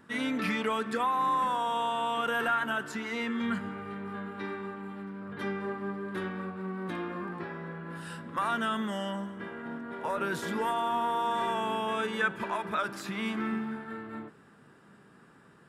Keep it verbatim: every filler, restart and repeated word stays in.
girodar لعنتیم منم و آرزوهای پاپتیم